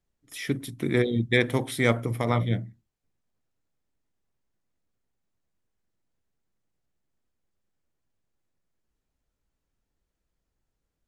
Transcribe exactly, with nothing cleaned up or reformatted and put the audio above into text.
Şu t- e, detoksu yaptım falan filan.